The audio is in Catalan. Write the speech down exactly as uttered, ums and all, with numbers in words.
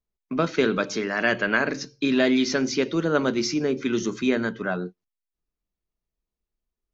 Va fer el batxillerat en arts i la llicenciatura de medicina i filosofia natural.